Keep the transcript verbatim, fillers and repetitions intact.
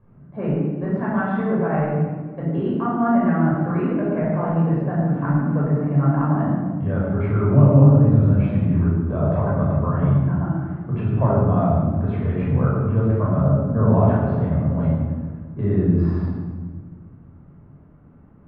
Hey, this time last year, was I an eight on one and now I'm a three? Okay, I probably need to spend some time focusing in on that one. Yeah, for sure. One one of the things that was interesting, you were uh, talking about the brain, uh-huh. which is part of my dissertation work, just from a neurological standpoint, is